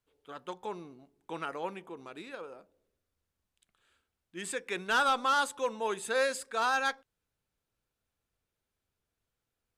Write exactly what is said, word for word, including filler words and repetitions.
trató con, con Aarón y con María, ¿verdad? Dice que nada más con Moisés cara